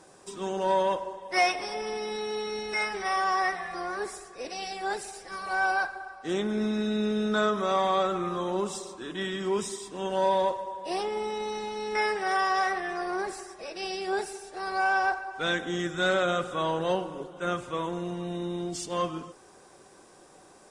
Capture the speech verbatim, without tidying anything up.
فإن مع العسر يسرا إن مع العسر يسرا إن مع العسر يسرا فإذا فرغت فانصب